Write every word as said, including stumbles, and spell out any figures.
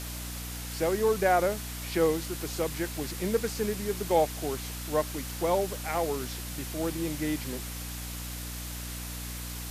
Cellular data shows that the subject was in the vicinity of the golf course roughly twelve hours before the engagement